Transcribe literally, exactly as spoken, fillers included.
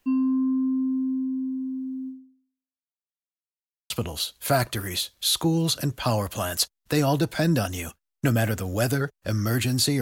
Hospitals, factories, schools, and power plants, they all depend on you. No matter the weather, emergency,